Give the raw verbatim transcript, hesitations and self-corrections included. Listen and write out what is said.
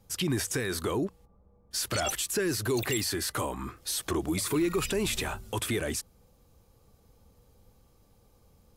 Skiny z C S G O? Sprawdź C S G O cases kropka com. Spróbuj swojego szczęścia. Otwieraj